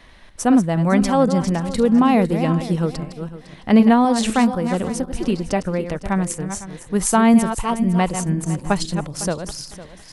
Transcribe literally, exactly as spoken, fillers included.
Some of them were intelligent enough to admire the young Quixote, and acknowledged frankly that it was a pity to decorate their premises with signs of patent medicines and questionable soaps.